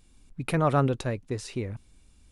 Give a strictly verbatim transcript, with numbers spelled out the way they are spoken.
We cannot undertake this here.